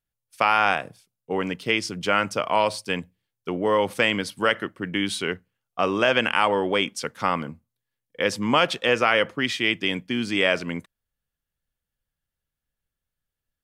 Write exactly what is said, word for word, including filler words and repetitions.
five, or in the case of Johntá Austin, the world-famous record producer, eleven-hour waits are common. As much as I appreciate the enthusiasm and